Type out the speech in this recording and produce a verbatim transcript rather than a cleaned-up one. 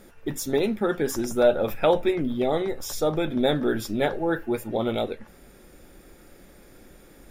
Its main purpose is that of helping young Subud members network with one another.